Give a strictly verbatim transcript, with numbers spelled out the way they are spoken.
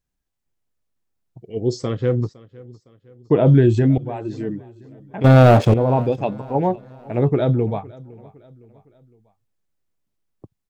بص انا شايف بس باكل قبل الجيم وبعد الجيم. انا عشان انا بلعب دلوقتي على الضخامه، انا باكل قبل وبعد.